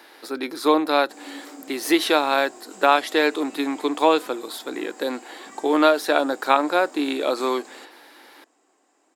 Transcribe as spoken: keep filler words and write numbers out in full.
dass er die Gesundheit, die Sicherheit darstellt und den Kontrollverlust verliert. Denn Corona ist ja eine Krankheit, die also